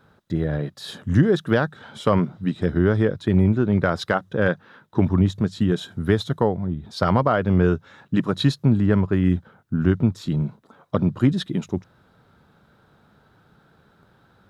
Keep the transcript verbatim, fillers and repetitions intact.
Det er et lyrisk værk, som vi kan høre her til en indledning, der er skabt af komponist Mathias Vestergaard i samarbejde med librettisten Lia-Marie Løbentin og den britiske instruktør